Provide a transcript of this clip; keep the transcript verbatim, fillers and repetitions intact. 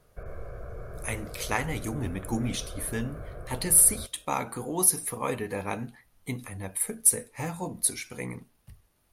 Ein kleiner Junge mit Gummistiefeln hatte sichtbar große Freude daran, in einer Pfütze herumzuspringen.